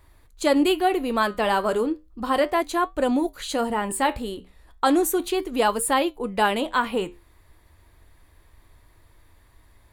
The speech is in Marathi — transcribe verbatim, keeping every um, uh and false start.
चंदीगड विमानतळावरून भारताच्या प्रमुख शहरांसाठी अनुसूचित व्यावसायिक उड्डाणे आहेत.